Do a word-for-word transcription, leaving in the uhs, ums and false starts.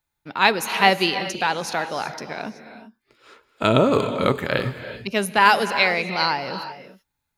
I was heavy into Battlestar Galactica. Oh, okay. Because that was airing live.